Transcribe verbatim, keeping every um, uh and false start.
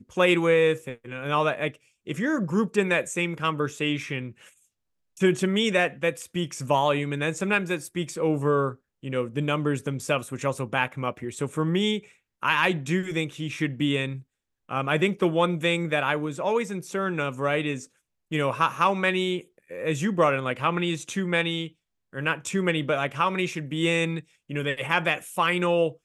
played with and, and all that. Like if you're grouped in that same conversation, to, to me, that, that speaks volume. And then sometimes that speaks over, you know, the numbers themselves, which also back him up here. So for me, I, I do think he should be in. Um, I think the one thing that I was always concerned of, right, is, you know, how, how many, as you brought in, like how many is too many, or not too many, but like how many should be in, you know, they have that final